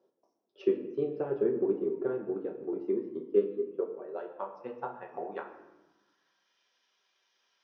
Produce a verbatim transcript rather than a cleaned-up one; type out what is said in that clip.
全尖沙咀每條街每日每小時嘅嚴重違例泊車真係無人